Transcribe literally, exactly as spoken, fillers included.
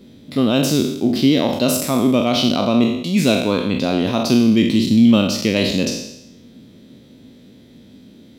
und Einzel, okay, auch das kam überraschend, aber mit dieser Goldmedaille hatte nun wirklich niemand gerechnet.